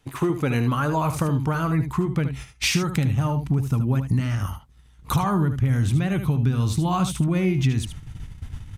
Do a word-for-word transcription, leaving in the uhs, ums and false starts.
Crouppen and my law firm, Brown and Crouppen, sure can help with the what now. Car repairs, medical bills, lost wages,